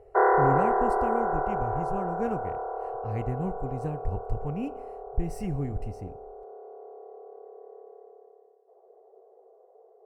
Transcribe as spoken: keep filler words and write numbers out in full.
Roller কোষ্টাৰৰ গতি বাঢ়ি যোৱাৰ লগে লগে আইডেনৰ কলিজাৰ ধপধপনি বেছি হৈ উঠিছিল।